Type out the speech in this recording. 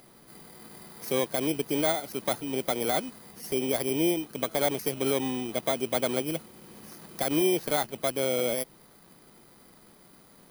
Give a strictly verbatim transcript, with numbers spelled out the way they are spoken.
So kami bertindak selepas menerima panggilan. Sehingga hari ini kebakaran masih belum dapat dipadam lagi lah. Kami serah kepada